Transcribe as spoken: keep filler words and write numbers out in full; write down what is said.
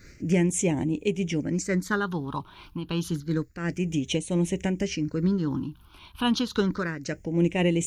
di anziani e di giovani senza lavoro. Nei paesi sviluppati, dice, sono settantacinque milioni. Francesco incoraggia a comunicare le